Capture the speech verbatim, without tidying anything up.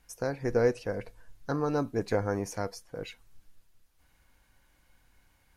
سبزتر هدایت کرد، اما نه به جهانی سبزتر.